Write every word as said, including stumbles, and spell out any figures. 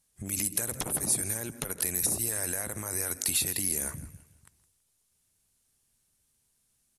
Militar profesional, pertenecía al arma de artillería.